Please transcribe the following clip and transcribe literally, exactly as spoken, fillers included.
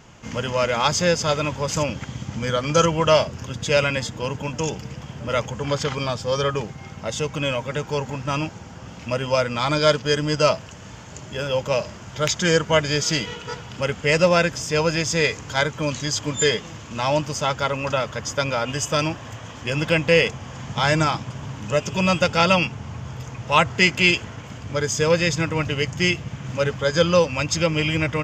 మరి వారి ఆశయ సాధన కోసం మీరందరూ కూడా కృషి చేయాలనేసి కోరుకుంటూ మరి ఆ కుటుంబ సభ్యులు నా సోదరుడు అశోక్ నేను ఒకటే కోరుకుంటున్నాను. మరి వారి నాన్నగారి పేరు మీద ఒక ట్రస్ట్ ఏర్పాటు చేసి మరి పేదవారికి సేవ చేసే కార్యక్రమం తీసుకుంటే నా వంతు సహకారం కూడా ఖచ్చితంగా అందిస్తాను. ఎందుకంటే ఆయన బ్రతుకున్నంత కాలం పార్టీకి మరి సేవ చేసినటువంటి వ్యక్తి, మరి ప్రజల్లో మంచిగా మెలిగినటువంటి